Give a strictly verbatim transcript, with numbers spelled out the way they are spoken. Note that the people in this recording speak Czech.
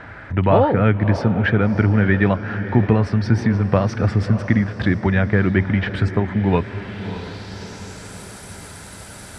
V dobách, oh. kdy jsem o šedém trhu nevěděla, koupila jsem si Season Pass k Assassin's Creed tři, po nějaké době klíč přestal fungovat.